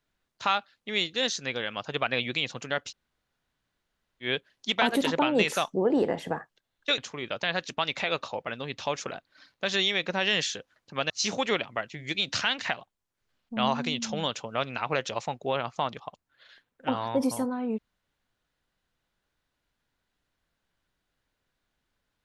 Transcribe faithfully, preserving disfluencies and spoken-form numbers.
他因为认识那个人嘛，他就把那个鱼给你从中间劈鱼，一哦，般他只是把就他帮你内脏处理了是吧？就处理的，但是他只帮你开个口，把那东西掏出来。但是因为跟他认识，他把那几乎就是两半儿，就鱼给你摊开了，然后还给你冲嗯，了冲，然后你拿回来只要放锅上放就好了。然哦，那就相后当于